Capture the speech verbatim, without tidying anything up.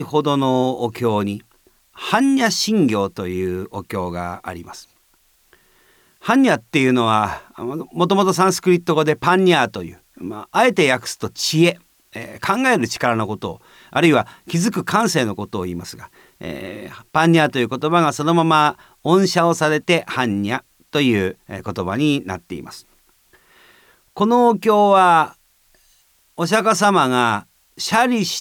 ほどのお経に般若心経というお経があります。般若っていうのはもともとサンスクリット語でパンニャーという、まあ、あえて訳すと知恵、えー、考える力のことを、あるいは気づく感性のことを言いますが、えー、パンニャーという言葉がそのまま音写をされて般若という言葉になっています。このお経はお釈迦様が舎利子